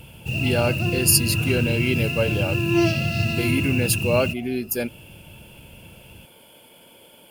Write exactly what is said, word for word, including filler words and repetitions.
Biak ez zizkion egin epaileak, begirunezkoak iruditzen ari ziren.